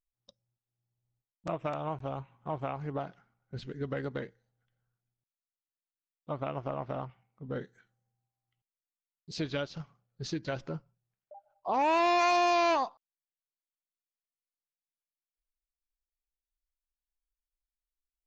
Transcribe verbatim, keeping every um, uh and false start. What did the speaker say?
L'enfer, l'enfer, l'enfer, goodbye. Goodbye, goodbye. L'enfer, l'enfer, l'enfer, goodbye. C'est Jess, c'est Jess. Oh!